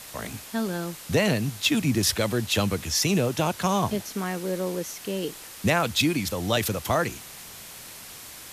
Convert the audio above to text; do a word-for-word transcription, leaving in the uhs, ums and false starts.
Hello. Then Judy discovered Chumba Casino dot com. It's my little escape. Now Judy's the life of the party.